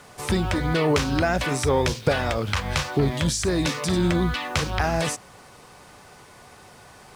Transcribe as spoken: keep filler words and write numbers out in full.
Think you know what life is all about. Well, you say you do, and I